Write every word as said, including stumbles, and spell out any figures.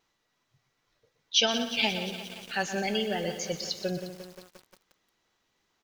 John Kane has many relatives from